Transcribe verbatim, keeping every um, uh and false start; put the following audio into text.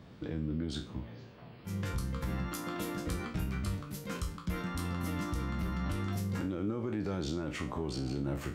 in the musical. No, nobody dies of natural causes in Africa.